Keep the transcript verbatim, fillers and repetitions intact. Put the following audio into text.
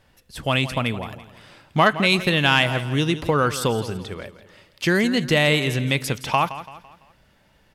twenty twenty-one. Mark, Nathan, and I have really poured our souls into it. During the day is a mix of talk...